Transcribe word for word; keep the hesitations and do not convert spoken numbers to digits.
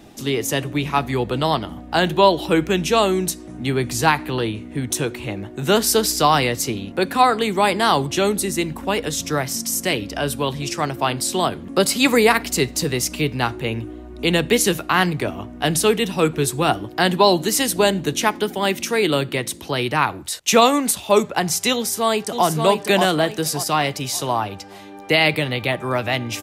Leah said, "We have your banana." And well, Hope and Jones knew exactly who took him. The Society. But currently right now, Jones is in quite a stressed state as well. He's trying to find Sloane. But he reacted to this kidnapping in a bit of anger, and so did Hope as well. And well, this is when the Chapter five trailer gets played out. Jones, Hope, and Steel Slide are not gonna let the Society slide. They're gonna get revenge.